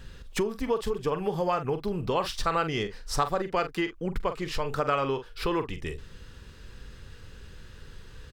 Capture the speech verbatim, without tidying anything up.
চলতি বছর জন্ম হওয়া নতুন দশ ছানা নিয়ে সাফারি পার্কে উট পাখির সংখ্যা দাঁড়ালো ষোলোটিতে।